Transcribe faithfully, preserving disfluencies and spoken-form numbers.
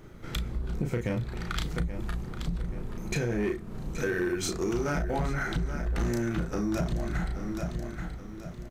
If I can. If I can. Okay, there's that one, and that one, and that one, and that one.